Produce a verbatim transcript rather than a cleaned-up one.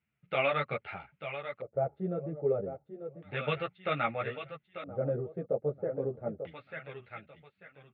ତଳର କଥା ତଳର କଥା ପ୍ରାଚୀ ନଦୀ କୂଳରେ ଦେବଦତ୍ତ ନାମରେ ଜଣେ ଋଷି ତପସ୍ୟା କରୁଥାନ୍ତି ତପସ୍ୟା କରୁଥାନ୍ତି